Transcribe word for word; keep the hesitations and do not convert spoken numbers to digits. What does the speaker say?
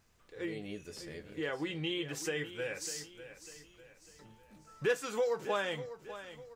We need to save it. Yeah, we need yeah, to we save need this. To save this. This is what we're playing.